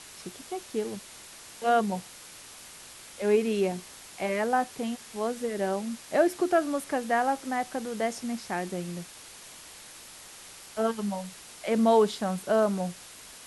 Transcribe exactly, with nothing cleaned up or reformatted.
O que que é aquilo? Amo. Eu iria. Ela tem vozeirão. Eu escuto as músicas dela na época do Destiny Child ainda. Amo. Emotions, amo.